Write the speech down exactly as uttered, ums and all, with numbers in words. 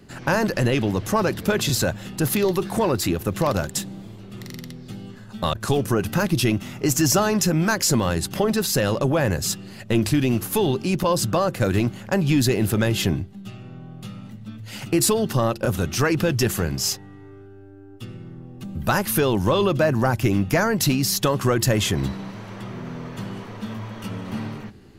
and enable the product purchaser to feel the quality of the product. Our corporate packaging is designed to maximize point-of-sale awareness, including full E P O S barcoding and user information. It's all part of the Draper difference. Backfill roller bed racking guarantees stock rotation.